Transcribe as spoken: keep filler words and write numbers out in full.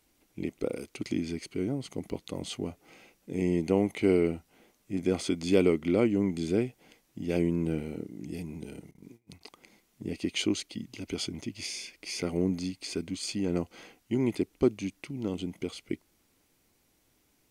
les, toutes les expériences qu'on porte en soi. Et donc, euh, et dans ce dialogue-là, Jung disait, il y a une, il y a une, il y a quelque chose qui, de la personnalité qui, qui s'arrondit, qui s'adoucit. Alors, Jung n'était pas du tout dans une perspective